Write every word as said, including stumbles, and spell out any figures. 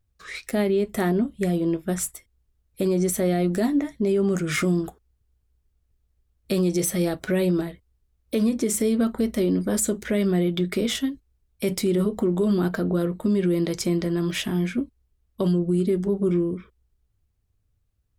kuhika ahari etaano ya University. Enyegyesa ya Uganda n'ey'omu rujungu. Enyegyesa ya primary. Enyegyesa ei bakweta Universal Primary Education etwireho kuruga omu mwaka gwa rukumi rwenda kyenda na mushanju omu bwire bw'oburuuru.